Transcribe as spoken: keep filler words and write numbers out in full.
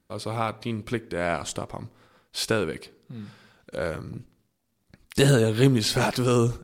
og så har din pligt, det er at stoppe ham stadigvæk. Mm. Øhm, det havde jeg rimelig svært ved